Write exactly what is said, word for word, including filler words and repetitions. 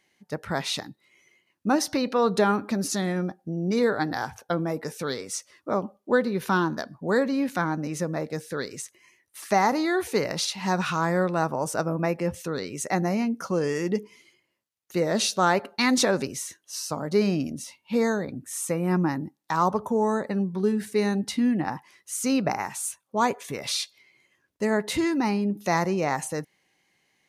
depression. Most people don't consume near enough omega threes. Well, where do you find them? Where do you find these omega threes? Fattier fish have higher levels of omega threes, and they include fish like anchovies, sardines, herring, salmon, albacore and bluefin tuna, sea bass, whitefish. There are two main fatty acids